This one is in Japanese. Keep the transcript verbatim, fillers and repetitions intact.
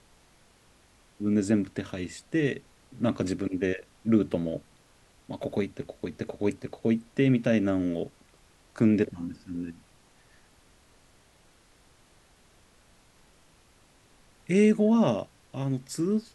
自分で全部手配して、なんか自分でルートも、まあ、ここ行って、ここ行って、ここ行って、ここ行って、みたいなのを組んでたんですよね。英語は、あの、通